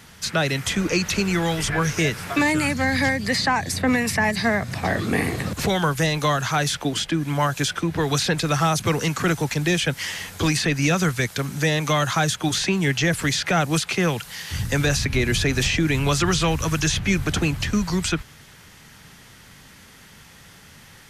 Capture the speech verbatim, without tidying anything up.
Last night, and two eighteen-year-olds were hit. My neighbor heard the shots from inside her apartment. Former Vanguard High School student Marcus Cooper was sent to the hospital in critical condition. Police say the other victim, Vanguard High School senior Jeffrey Scott, was killed. Investigators say the shooting was the result of a dispute between two groups of